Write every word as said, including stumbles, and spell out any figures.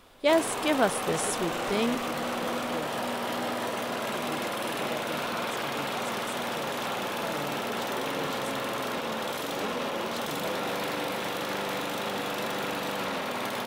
Yes, give us this sweet thing.